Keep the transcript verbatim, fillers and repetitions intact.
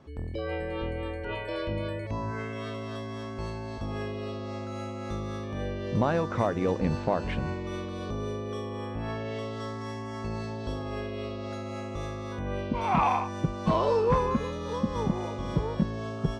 Myocardial infarction.